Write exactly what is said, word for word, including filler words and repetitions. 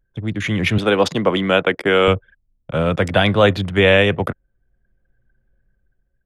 takový tušení, o čem se tady vlastně bavíme, tak, tak Dying Light dva je pokračování